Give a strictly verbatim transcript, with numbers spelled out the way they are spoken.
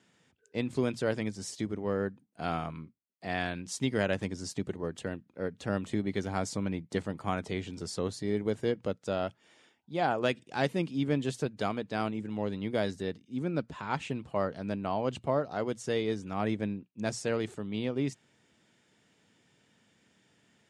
Influencer, I think, is a stupid word. Um, and sneakerhead, I think, is a stupid word term or term too, because it has so many different connotations associated with it. But uh, yeah, like I think even just to dumb it down even more than you guys did, even the passion part and the knowledge part, I would say is not even necessarily, for me at least,